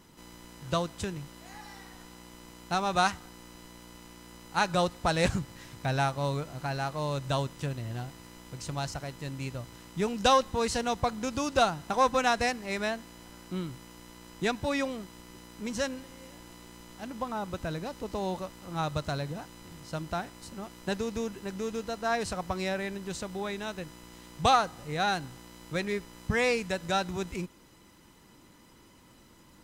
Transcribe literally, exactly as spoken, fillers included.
Doubt yun eh. Tama ba? Ah, gout pala yun. Akala ko, akala ko doubt yun eh. No? Pag sumasakit yun dito. Yung doubt po is ano, pagdududa. Nakuha po natin? Amen? Hmm. Yan po yung, minsan, ano ba nga ba talaga? Totoo nga ba talaga? Sometimes, no? Nadudud, nagdududa tayo sa kapangyarihan ng Diyos sa buhay natin. But, ayan, when we pray that God would increase